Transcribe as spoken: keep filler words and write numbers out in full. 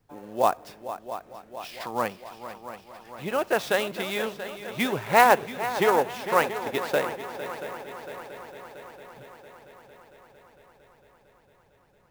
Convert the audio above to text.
what? Strength. You know what that's saying to you? You had zero strength to get saved.